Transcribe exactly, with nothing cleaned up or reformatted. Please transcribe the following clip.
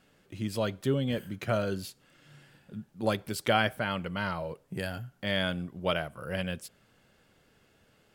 He's like doing it because like this guy found him out. Yeah. And whatever. And it's